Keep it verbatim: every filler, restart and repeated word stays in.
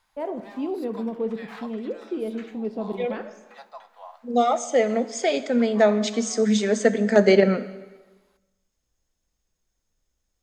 Era um filme, alguma coisa que tinha isso e a gente começou a brincar? Nossa, eu não sei também de onde que surgiu essa brincadeira.